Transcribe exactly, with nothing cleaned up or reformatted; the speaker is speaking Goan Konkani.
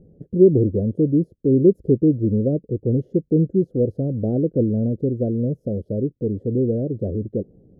राष्ट्रीय भुरग्यांचो दीस पयलेच खेपे जिनिव्हांत एकुणीसशें पंचवीस वर्सा बाल कल्याणाचेर जाल्ले संवसारीक परिशदे वेळार जाहीर केलो.